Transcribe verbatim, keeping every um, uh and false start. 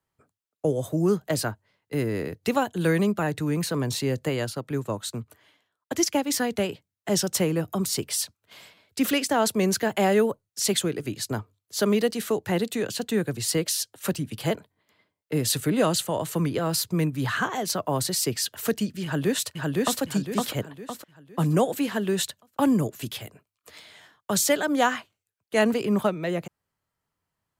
overhovedet. Altså, øh, det var learning by doing, som man siger, da jeg så blev voksen. Og det skal vi så i dag, altså tale om sex. De fleste af os mennesker er jo seksuelle væsener. Som et af de få pattedyr, så dyrker vi sex, fordi vi kan. Øh, selvfølgelig også for at formere os, men vi har altså også sex, fordi vi har lyst, vi har lyst, og fordi vi, lyst, vi kan. Lyst, og når vi har lyst, og når vi kan. Og selvom jeg gerne vil indrømme, at jeg kan